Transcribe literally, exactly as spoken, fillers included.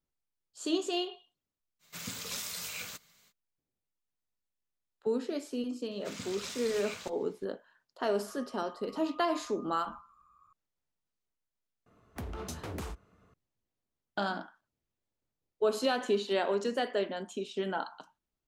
星星？不是猩猩，也不是猴子，它有四条腿。它是袋鼠吗？嗯，我需要提示，我就在等人提示呢。